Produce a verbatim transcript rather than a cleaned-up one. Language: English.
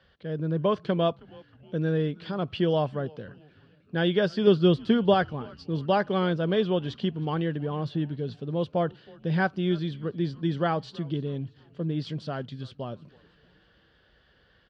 Okay, and then they both come up, and then they kind of peel off right there. Now, you guys see those those two black lines. Those black lines, I may as well just keep them on here, to be honest with you, because for the most part, they have to use these these these routes to get in from the eastern side to the spot.